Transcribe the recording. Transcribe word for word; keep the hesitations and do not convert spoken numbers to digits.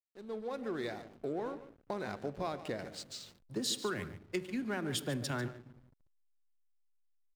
in the Wondery app or on Apple Podcasts. This spring, if you'd rather spend time